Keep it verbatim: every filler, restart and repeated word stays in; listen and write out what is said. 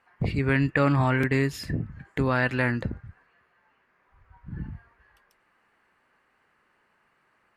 He went on holidays to Ireland.